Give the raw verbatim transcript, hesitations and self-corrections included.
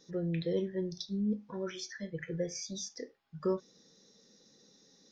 L'album de Elven King enregistré avec le bassiste Gordon.